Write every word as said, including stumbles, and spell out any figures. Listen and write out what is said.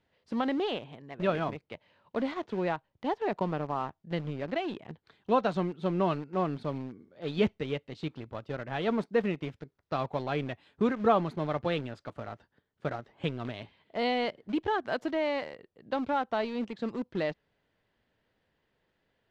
Så man är med henne väldigt jo, jo. mycket. Och det här tror jag, det här tror jag kommer att vara den nya grejen. Låter som, som någon, någon som är jätte, jätte skicklig på att göra det här. Jag måste definitivt ta och kolla in det. Hur bra måste man vara på engelska för att, för att hänga med? Eh, de, pratar, alltså det, de pratar ju inte liksom uppläst.